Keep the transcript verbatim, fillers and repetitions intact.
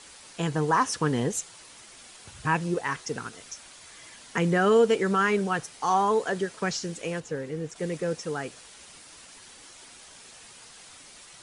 And the last one is, have you acted on it? I know that your mind wants all of your questions answered, and it's going to go to like